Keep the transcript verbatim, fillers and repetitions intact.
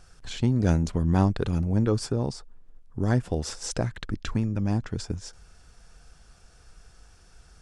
Machine guns were mounted on windowsills, rifles stacked between the mattresses.